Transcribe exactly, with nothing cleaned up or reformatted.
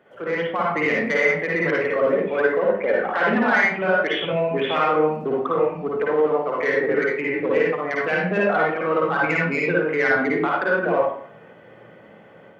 Suresh Pandian K M C T medical college Kozhikode Keralam. കഠിനമായിട്ടുള്ള വിഷമവും വിഷാദവും ദുഃഖവും കുറ്റബോധവും ഒക്കെ ഒരു വ്യക്തി ഒരേ സമയം രണ്ട് ആഴ്ചകളോളം അധികം നീണ്ടു നിൽക്കുകയാണെങ്കിൽ അത്തരത്തിലുള്ള